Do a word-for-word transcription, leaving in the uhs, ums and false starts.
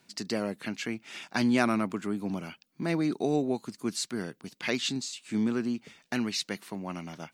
to Darra country, and Yanana Budrigumara. May we all walk with good spirit, with patience, humility, and respect for one another.